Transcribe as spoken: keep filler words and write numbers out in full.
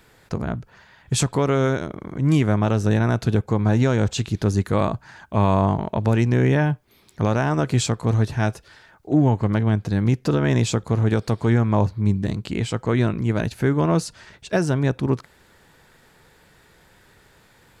tovább. És akkor uh, nyilván már az a jelenet, hogy akkor már jaj, csikítozik a, a, a barinője Larának, és akkor, hogy hát ú, akkor megmenteni, mit tudom én, és akkor, hogy ott akkor jön már ott mindenki, és akkor jön nyilván egy főgonosz, és ezzel miatt tudod